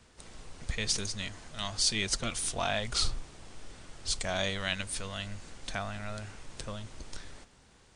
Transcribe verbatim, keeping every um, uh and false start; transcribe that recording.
paste it as new, and I'll see it's got flags, sky, random filling, tiling rather, tilling.